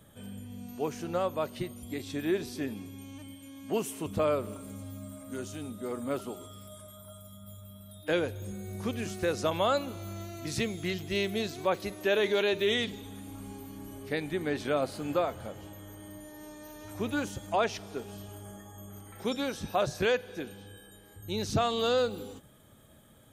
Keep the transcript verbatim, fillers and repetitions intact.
Boşuna vakit geçirirsin, buz tutar, gözün görmez olur. Evet, Kudüs'te zaman bizim bildiğimiz vakitlere göre değil, kendi mecrasında akar. Kudüs aşktır. Kudüs hasrettir. İnsanlığın